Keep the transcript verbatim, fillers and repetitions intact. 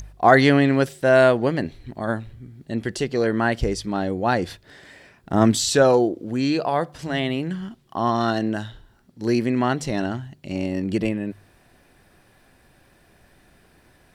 arguing with uh, women, or in particular, in my case, my wife. Um, so we are planning on leaving Montana and getting an